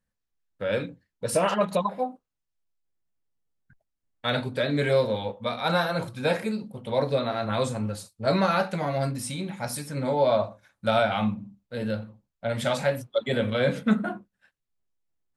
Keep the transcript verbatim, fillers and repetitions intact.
فاهم؟ بس انا انا بصراحه، انا كنت علمي رياضه بقى. انا انا كنت داخل، كنت برضه انا انا عاوز هندسه. لما قعدت مع مهندسين حسيت ان هو لا يا عم، ايه ده، انا مش عاوز حاجه تبقى كده، فاهم؟